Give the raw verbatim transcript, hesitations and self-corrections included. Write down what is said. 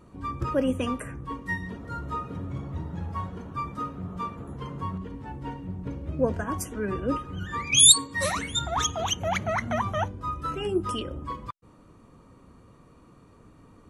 What do you think? Well, that's rude. Thank you.